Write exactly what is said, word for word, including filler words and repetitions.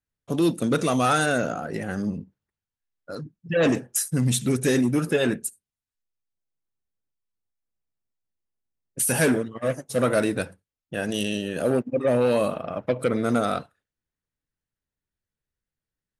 حدود كان بيطلع معاه يعني تالت مش دور تاني، دور تالت. بس حلو، انا رايح اتفرج عليه ده يعني. اول مره هو افكر ان انا.